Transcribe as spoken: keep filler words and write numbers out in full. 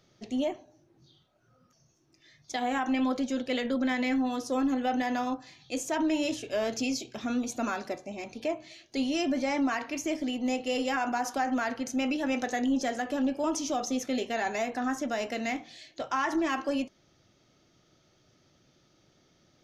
है। चाहे आपने मोतीचूर के लड्डू बनाने हो, सोन हलवा बनाना हो, इस सब में ये चीज़ हम इस्तेमाल करते हैं। ठीक है, तो ये बजाय मार्केट से ख़रीदने के, या बाज़ औक़ात मार्केट्स में भी हमें पता नहीं चलता कि हमने कौन सी शॉप से इसको लेकर आना है, कहाँ से बाय करना है। तो आज मैं आपको ये